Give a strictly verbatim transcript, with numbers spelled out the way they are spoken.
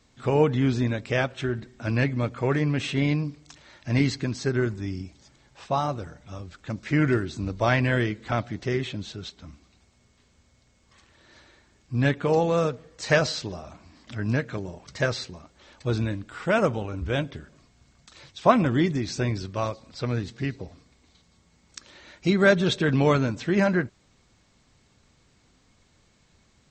code using a captured Enigma coding machine, and he's considered the father of computers and the binary computation system. Nikola Tesla, or Nikola Tesla, was an incredible inventor. It's fun to read these things about some of these people. He registered more than three hundred